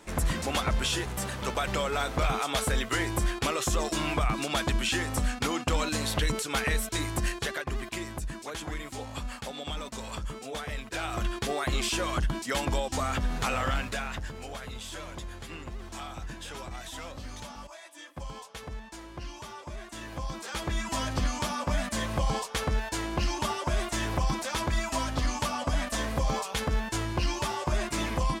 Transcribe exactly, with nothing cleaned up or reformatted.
Mama appreciate, to bad dog like that, I'ma celebrate. Malo so umba, mama depreciate. No darling, straight to my estate. Check out duplicate, what you waiting for? Oh mama logo, more endowed, more insured. Young Oba, Alaranda, more insured. Hmm, ah, show I show. You are waiting for, you are waiting for. Tell me what you are waiting for. You are waiting for. Tell me what you are waiting for. You are waiting for.